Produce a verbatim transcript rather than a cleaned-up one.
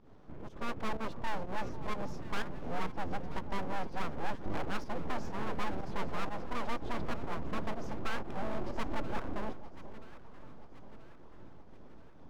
Estou apenas três meses para esse parque e acredito que até o mês de agosto a nossa intenção é dar início às obras. O projeto já está pronto. Falta esse parque e desapropriar.